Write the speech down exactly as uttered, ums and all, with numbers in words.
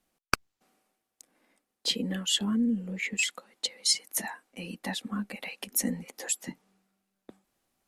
Txina osoan luxuzko etxebizitza egitasmoak eraikitzen dituzte.